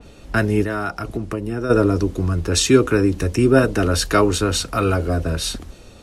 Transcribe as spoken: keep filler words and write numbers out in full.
Anirà acompanyada de la documentació acreditativa de les causes al·legades.